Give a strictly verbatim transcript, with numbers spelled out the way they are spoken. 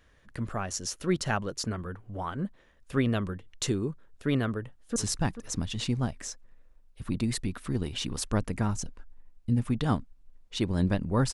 comprises three tablets numbered one, three numbered two, three numbered three. Suspect as much as she likes. If we do speak freely, she will spread the gossip. And if we don't, she will invent worse